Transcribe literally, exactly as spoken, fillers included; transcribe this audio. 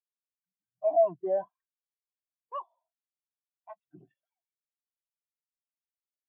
Oh dear. Oh, that's good.